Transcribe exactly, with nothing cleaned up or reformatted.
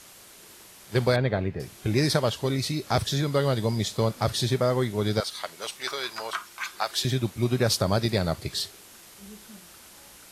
δεν μπορεί να είναι καλύτερη. Πλήρης απασχόληση, αύξηση των πραγματικών μισθών, αύξηση παραγωγικότητας, χαμηλός πληθωρισμός, αύξηση του πλούτου και ασταμάτητη ανάπτυξη.